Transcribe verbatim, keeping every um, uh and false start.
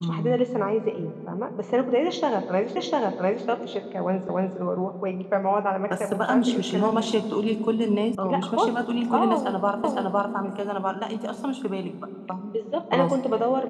مش محددة إمم. لسه أنا عايزة إيه فاهمة، بس أنا كنت عايزة أشتغل، أنا عايزة أشتغل، أنا عايزة أشتغل في شركة وأنزل وأنزل وأروح وآجي فاهمة، وأقعد على بس مكتب ومش بقى عارفة مش إيه مش اللي هو والكلام ده. ماشية تقولي لكل الناس آه، لأ مش ماشية بقى خالص، تقولي لكل الناس أنا آه، باعرف أس أنا آه. باعرف أعمل كذا، أنا باع لأ أنتِ أصلًا مش في بالِك بقى، فاهمة؟ بالضبط، أنا خلاص. كنت بادوّر